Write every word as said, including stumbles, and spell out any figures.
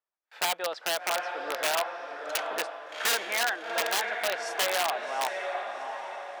Fabulous crab pots with Revell. Just put them here and magically stay on. Well,